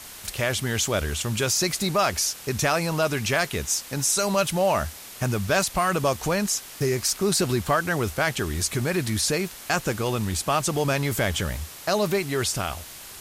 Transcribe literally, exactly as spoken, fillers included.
Cashmere sweaters from just sixty bucks, Italian leather jackets, and so much more. And the best part about Quince, they exclusively partner with factories committed to safe, ethical, and responsible manufacturing. Elevate your style